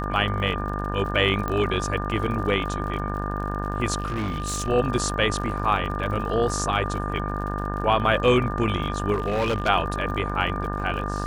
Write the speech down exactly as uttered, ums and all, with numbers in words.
My men, obeying orders, had given way to him. His crews swarmed the space behind and on all sides of him, while my own bullies were all about and behind the palace.